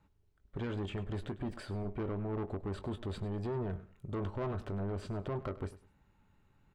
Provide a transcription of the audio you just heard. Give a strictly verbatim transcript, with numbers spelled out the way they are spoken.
Прежде чем приступить к своему первому уроку по искусству сновидения, Дон Хуан остановился на том, как